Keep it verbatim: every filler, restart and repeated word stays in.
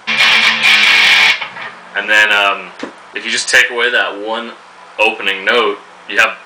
And then um, if you just take away that one opening note, you have